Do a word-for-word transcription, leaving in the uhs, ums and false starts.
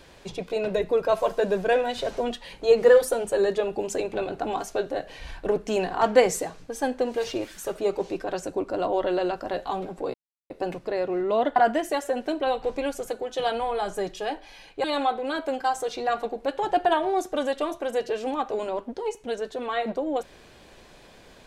disciplină de culca foarte devreme și atunci e greu să înțelegem cum să implementăm astfel de rutine. Adesea se întâmplă și să fie copii care se culcă la orele la care au nevoie pentru creierul lor. Dar adesea se întâmplă ca copilul să se culce la nouă la zece. Eu i-am adunat în casă și le-am făcut pe toate pe la unsprezece, unsprezece jumate, uneori doisprezece, mai două.